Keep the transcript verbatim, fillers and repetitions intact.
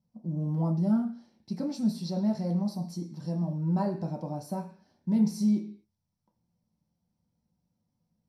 ou moins bien. Puis comme je me suis jamais réellement sentie vraiment mal par rapport à ça, même si